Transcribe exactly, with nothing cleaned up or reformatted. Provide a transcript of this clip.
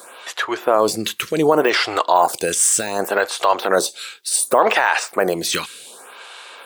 two thousand twenty-one edition of the SANS Internet Storm Center's Stormcast. My name is Jochen.